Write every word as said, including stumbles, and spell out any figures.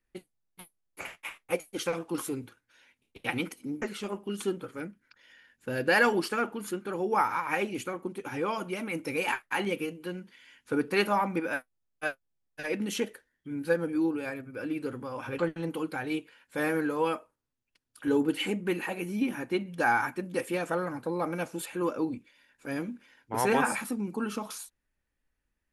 عايز تشتغل كول سنتر. يعني انت انت تشتغل كول سنتر، فاهم؟ فده لو اشتغل كول سنتر هو عايز يشتغل كنت هيقعد يعمل انتاجيه عاليه جدا، فبالتالي طبعا بيبقى ابن الشركه زي ما بيقولوا، يعني بيبقى ليدر بقى وحاجات اللي انت قلت عليه، فاهم؟ اللي هو لو بتحب الحاجه دي هتبدع هتبدع فيها فعلا، هطلع منها فلوس حلوه قوي، فاهم؟ ما بس هو هي على بص، حسب من كل شخص.